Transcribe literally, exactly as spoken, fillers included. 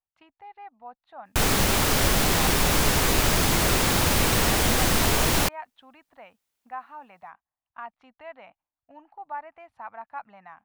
ᱪᱤᱛᱟᱹᱨ ᱨᱮ ᱵᱚᱪᱪᱚᱱ ᱨᱮᱭᱟᱜ ᱪᱩᱨᱤᱛ ᱨᱮᱭ ᱜᱟᱦᱟᱣ ᱞᱮᱫᱟ ᱟᱨ ᱪᱤᱛᱟᱹᱨ ᱨᱮ ᱩᱱᱠᱩ ᱵᱟᱨᱮᱛᱮ ᱥᱟᱵ ᱨᱟᱠᱟᱵ ᱞᱮᱱᱟ।